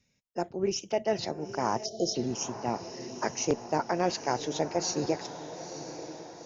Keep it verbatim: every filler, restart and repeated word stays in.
La publicitat dels advocats és lícita, excepte en els casos en què sigui explícita.